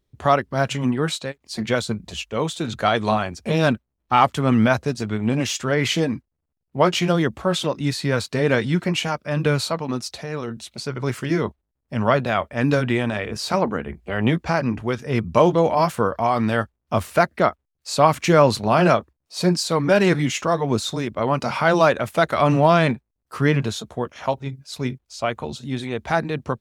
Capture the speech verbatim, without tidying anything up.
product matching in your state, suggested dosage guidelines, and optimum methods of administration. Once you know your personal E C S data, you can shop Endo supplements tailored specifically for you. And right now, EndoDNA is celebrating their new patent with a BOGO offer on their Effecca soft gels lineup. Since so many of you struggle with sleep, I want to highlight Effecca Unwind, created to support healthy sleep cycles using a patented